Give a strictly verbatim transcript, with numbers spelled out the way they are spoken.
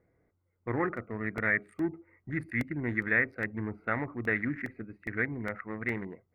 Роль, которую играет суд, действительно является одним из самых выдающихся достижений нашего времени.